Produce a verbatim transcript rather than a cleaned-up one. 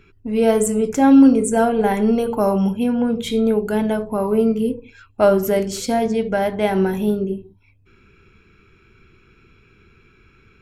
Viazi vitamu ni zao la nne kwa umuhimu nchini Uganda kwa wingi wa uzalishaji baada ya mahindi.